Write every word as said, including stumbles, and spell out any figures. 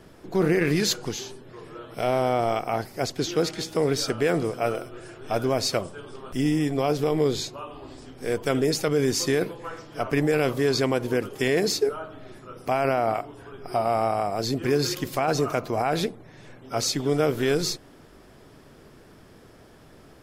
Correr riscos a, a, as pessoas que estão recebendo a, a doação. E nós vamos é, também estabelecer, a primeira vez é uma advertência para a, as empresas que fazem tatuagem, a segunda vez